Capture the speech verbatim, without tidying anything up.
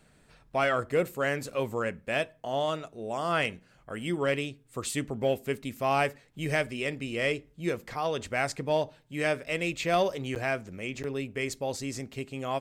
by our good friends over at BetOnline. Are you ready for Super Bowl fifty-five? You have the N B A, you have college basketball, you have N H L, and you have the Major League Baseball season kicking off